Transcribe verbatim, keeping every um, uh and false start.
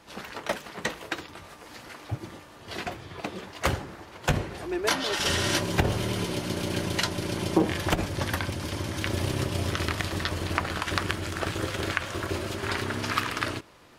Mais même...